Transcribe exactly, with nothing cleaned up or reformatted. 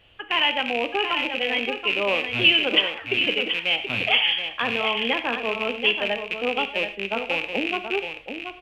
からじゃもう遅いかもしれないんですけど、っていうのでですね、あの皆さん想像していただくと小学校、中学校の音楽音楽